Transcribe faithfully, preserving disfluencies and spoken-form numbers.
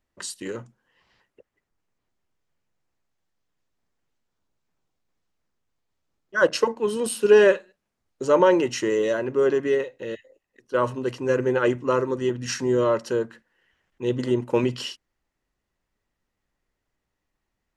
istiyor. Ya çok uzun süre zaman geçiyor yani böyle bir e, etrafımdakiler beni ayıplar mı diye bir düşünüyor artık. Ne bileyim komik.